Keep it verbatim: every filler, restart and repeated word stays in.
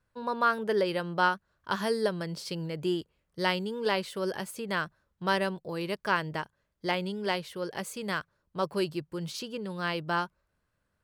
ꯃꯃꯥꯡꯗ ꯂꯩꯔꯝꯕ ꯑꯍꯜ ꯂꯃꯟꯁꯤꯡꯅꯗꯤ ꯂꯥꯏꯅꯤꯡ ꯂꯥꯏꯁꯣꯜ ꯑꯁꯤꯅ ꯃꯔꯝ ꯑꯣꯏꯔꯀꯥꯟꯗ ꯂꯥꯏꯅꯤꯡ ꯂꯥꯏꯁꯣꯜ ꯑꯁꯤꯅ ꯃꯈꯣꯏꯒꯤ ꯄꯨꯟꯁꯤꯒꯤ ꯅꯨꯡꯉꯥꯏꯕ